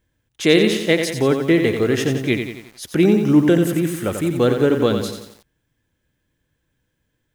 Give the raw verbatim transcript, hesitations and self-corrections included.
CherishX birthday decoration kit, spring gluten free fluffy burger buns